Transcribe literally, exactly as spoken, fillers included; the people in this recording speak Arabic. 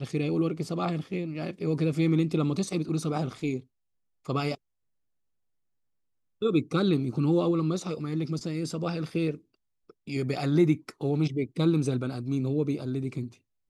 الخير هيقول لك صباح الخير مش عارف ايه، هو كده فاهم ان انت لما تصحي بتقولي صباح الخير. فبقى يعني هو بيتكلم، يكون هو اول لما يصحى يقوم قايل لك مثلا ايه صباح الخير، ي- بيقلدك، هو مش بيتكلم زي البني ادمين، هو بيقلدك انت.